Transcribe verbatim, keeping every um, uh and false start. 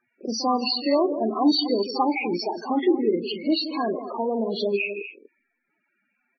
The song's skilled and unskilled functions that contributed to this kind of colonization.